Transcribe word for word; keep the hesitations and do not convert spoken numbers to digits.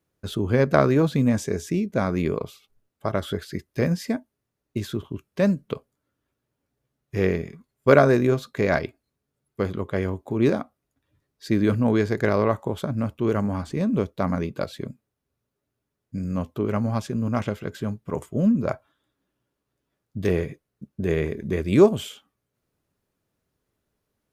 se sujeta a Dios y necesita a Dios para su existencia y su sustento. Eh, fuera de Dios, ¿qué hay? Pues lo que hay es oscuridad. Si Dios no hubiese creado las cosas, no estuviéramos haciendo esta meditación. No estuviéramos haciendo una reflexión profunda de, de, de Dios.